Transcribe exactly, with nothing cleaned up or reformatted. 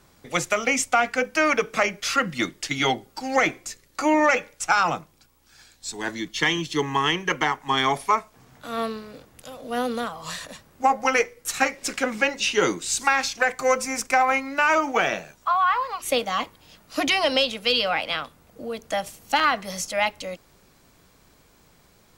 It was the least I could do to pay tribute to your great, great talent. So have you changed your mind about my offer? Um, well, no. What will it take to convince you? Smash Records is going nowhere. Oh, I wouldn't say that. We're doing a major video right now with the fabulous director.